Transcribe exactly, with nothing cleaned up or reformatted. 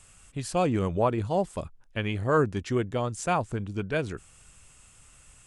He saw you in Wadi Halfa, and he heard that you had gone south into the desert.